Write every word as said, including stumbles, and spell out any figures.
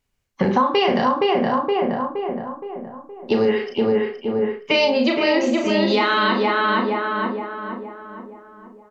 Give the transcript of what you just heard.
很方便的，方便的，方便的，方便的，方便的，方便的，因为因为因为对，你就不用洗呀呀呀呀呀呀。